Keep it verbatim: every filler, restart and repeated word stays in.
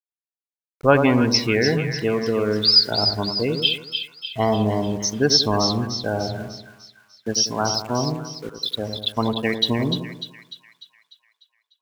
plugins here, Theodore's uh, homepage, and then it's this one, uh, this last one, so it's uh, twenty thirteen.